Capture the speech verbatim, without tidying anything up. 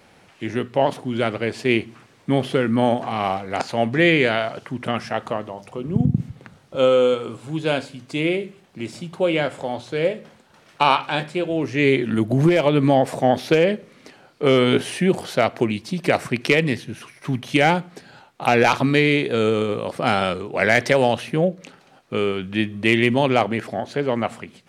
Et je pense que vous adressez non seulement à l'Assemblée, à tout un chacun d'entre nous, euh, vous incitez les citoyens français à interroger le gouvernement français euh, sur sa politique africaine et ce soutien à l'armée, euh, enfin à l'intervention euh, d'éléments de l'armée française en Afrique.